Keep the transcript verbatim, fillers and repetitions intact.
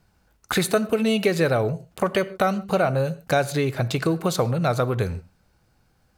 खृष्टानफोरनि गेजेराव प्रटेप्टान्टफोरानो गाज्रि खान्थिखौ फोसावनो नाजाबोदों।